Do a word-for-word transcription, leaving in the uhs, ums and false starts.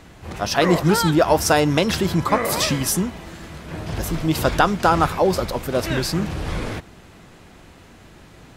Wahrscheinlich müssen wir auf seinen menschlichen Kopf schießen. Das sieht nämlich verdammt danach aus, als ob wir das müssen.